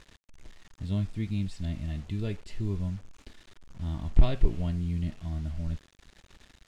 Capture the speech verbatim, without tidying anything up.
There's only three games tonight, and I do like two of them. Uh, I'll probably put one unit on the Hornets.